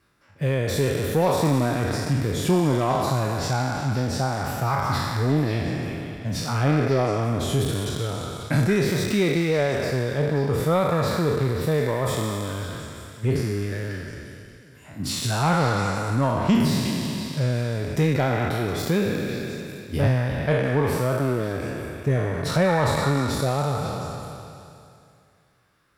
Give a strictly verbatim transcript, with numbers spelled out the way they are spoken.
Øh, så jeg kan forestille mig, at de personer, der optræder i sang, den sang er faktisk nogle af hans egne børn og hans søsters børn. Det, der så sker, det er, at atten otteogfyrre, der skriver Peter Faber også en øh, virkelig øh, en slager og enorm hit. Øh, dengang han drog afsted. Ja, atten otteogfyrre, det er der, hvor treårskrigen starter.